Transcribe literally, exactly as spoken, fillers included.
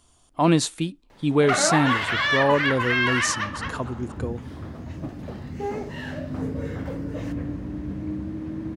On his feet, he wears sandals with broad leather lacings covered with gold.